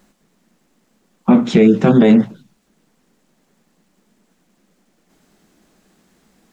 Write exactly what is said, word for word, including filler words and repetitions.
Ok, também.